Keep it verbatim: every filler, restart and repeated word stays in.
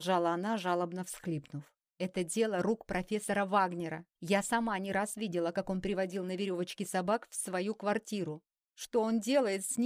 жала она, жалобно всхлипнув. «Это дело рук профессора Вагнера. Я сама не раз видела, как он приводил на веревочке собак в свою квартиру. Что он делает с ними?»